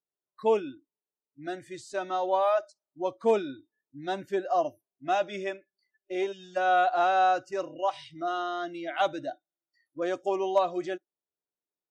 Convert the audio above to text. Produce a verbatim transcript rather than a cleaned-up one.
كل من في السماوات وكل من في الأرض ما بهم إلا آتي الرحمن عبدا. ويقول الله جل